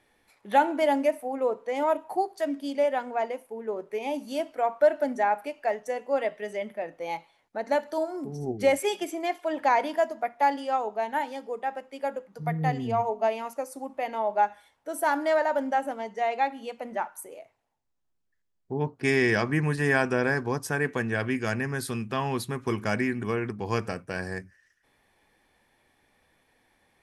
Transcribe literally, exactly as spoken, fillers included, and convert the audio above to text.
रंग बिरंगे फूल होते हैं और खूब चमकीले रंग वाले फूल होते हैं, ये प्रॉपर पंजाब के कल्चर को रिप्रेजेंट करते हैं। मतलब तुम ओह। जैसे ही किसी ने फुलकारी का दुपट्टा लिया होगा ना, या गोटा पत्ती का दुप- दुपट्टा लिया हम्म। होगा, या उसका सूट पहना होगा, तो सामने वाला बंदा समझ जाएगा कि ये पंजाब से है। ओके, अभी मुझे याद आ रहा है, बहुत सारे पंजाबी गाने मैं सुनता हूँ, उसमें फुलकारी वर्ड बहुत आता है।